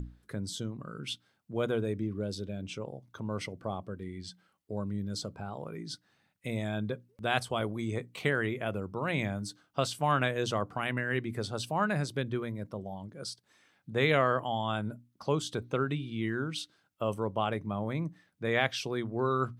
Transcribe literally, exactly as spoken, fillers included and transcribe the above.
consumers, whether they be residential, commercial properties, or municipalities. And that's why we carry other brands. Husqvarna is our primary because Husqvarna has been doing it the longest. They are on close to thirty years of robotic mowing. They actually were